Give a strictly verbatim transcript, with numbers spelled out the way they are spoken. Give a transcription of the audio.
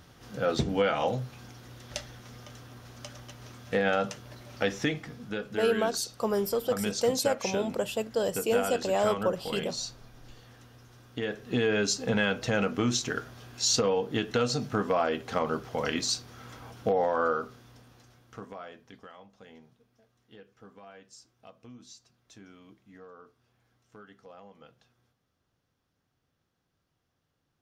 as well. And I think that there Baymax comenzó su existencia como un proyecto de ciencia creado por Hiro. It is an antenna booster, so it doesn't provide counterpoise or provide the ground plane. It provides a boost to your vertical element.